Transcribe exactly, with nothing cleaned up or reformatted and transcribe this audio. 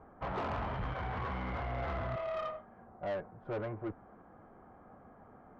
Alright, so I think we